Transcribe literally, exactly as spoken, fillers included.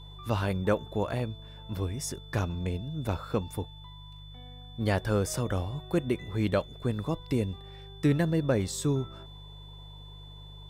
và hành động của em với sự cảm mến và khâm phục. Nhà thờ sau đó quyết định huy động quyên góp tiền từ năm mươi bảy xu